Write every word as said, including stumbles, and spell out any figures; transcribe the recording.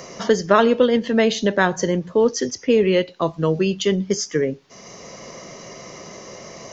It offers valuable information about an important period of Norwegian history.